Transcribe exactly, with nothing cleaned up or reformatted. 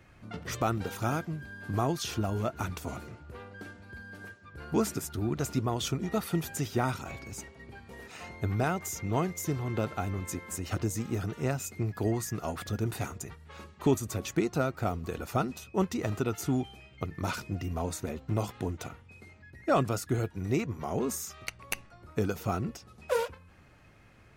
Spannende Fragen, mausschlaue Antworten. Wusstest du, dass die Maus schon über fünfzig Jahre alt ist? Im März neunzehnhunderteinundsiebzig hatte sie ihren ersten großen Auftritt im Fernsehen. Kurze Zeit später kamen der Elefant und die Ente dazu und machten die Mauswelt noch bunter. Ja, und was gehörten neben Maus, Elefant